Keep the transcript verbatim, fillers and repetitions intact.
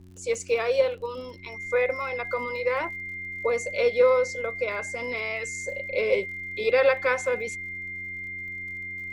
si es que hay algún enfermo en la comunidad, pues ellos lo que hacen es eh, ir a la casa, visitar